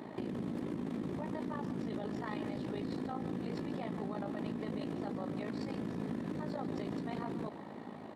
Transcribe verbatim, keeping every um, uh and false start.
When the fasten civil sign is switched off, please be careful when opening the bins above your seats, as objects may have moved.